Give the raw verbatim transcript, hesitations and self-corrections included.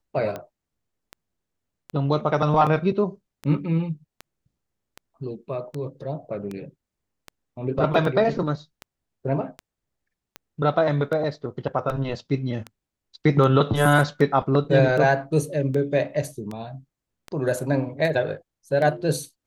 apa ya? Yang buat paketan warnet gitu. Mm-mm. Lupa aku berapa dulu ya. Ambil Berapa paket gitu. Mbps tuh, Mas? Berapa? Berapa Mbps tuh kecepatannya, speednya? Speed downloadnya, speed uploadnya gitu. seratus Mbps cuma. Aku udah seneng. Eh, seratus